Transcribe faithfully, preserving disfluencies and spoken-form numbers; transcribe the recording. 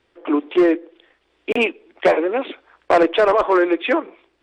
Cloutier y Cárdenas para echar abajo la elección.